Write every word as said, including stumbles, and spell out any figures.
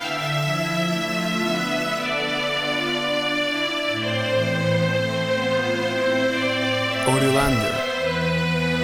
Audiolandia.